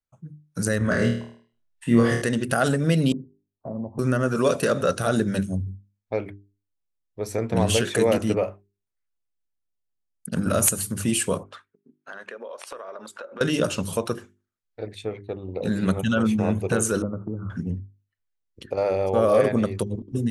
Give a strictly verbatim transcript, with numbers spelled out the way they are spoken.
زي ما ايه، في واحد تاني بيتعلم مني، أنا المفروض ان انا دلوقتي ابدا اتعلم منهم، حلو. بس انت ما من عندكش الشركة وقت الجديدة. بقى. للاسف مفيش وقت. انا كده بأثر على مستقبلي عشان خاطر الشركة القديمة المكانة مش ماشية مع الظروف. الممتازة اللي انا فيها حاليا. ده والله فارجو انك يعني تقول